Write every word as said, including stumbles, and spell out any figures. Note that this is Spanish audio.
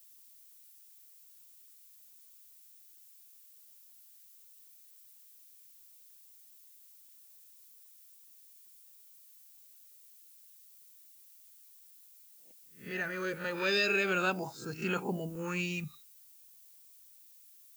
Mira, Mayweather, de verdad, pues su estilo es como muy...